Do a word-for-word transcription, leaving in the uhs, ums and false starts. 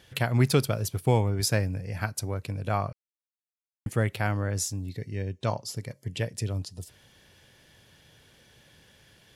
And we talked about this before, where we were saying that it had to work in the dark. Infrared cameras, and you got your dots that get projected onto the